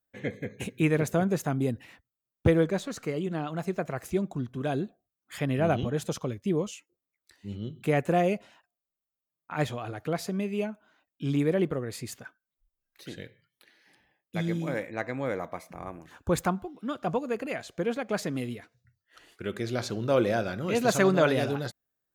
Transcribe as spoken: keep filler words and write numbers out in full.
Y de restaurantes también. Pero el caso es que hay una, una cierta atracción cultural generada uh-huh. por estos colectivos uh-huh. que atrae a eso, a la clase media liberal y progresista. Sí. sí. La, y... que mueve, la que mueve la pasta, vamos. Pues tampoco, no, tampoco te creas, pero es la clase media. Pero que es la segunda oleada, ¿no? Es Estás la segunda oleada. De una